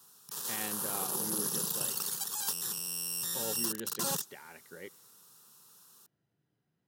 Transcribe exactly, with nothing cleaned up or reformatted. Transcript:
And uh, we were just like, oh, we were just ecstatic, right?